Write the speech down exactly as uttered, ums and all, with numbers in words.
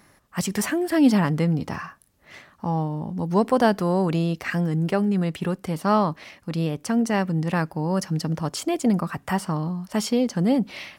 아직도 상상이 잘 안 됩니다. 어, 뭐 무엇보다도 우리 강은경님을 비롯해서 우리 애청자분들하고 점점 더 친해지는 것 같아서 사실 저는